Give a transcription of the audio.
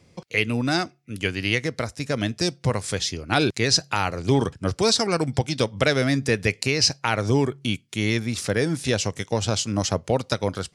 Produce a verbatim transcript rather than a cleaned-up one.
en una, yo diría que prácticamente profesional, que es Ardour. ¿Nos puedes hablar un poquito brevemente de qué es Ardour y qué diferencias o qué cosas nos aporta con respecto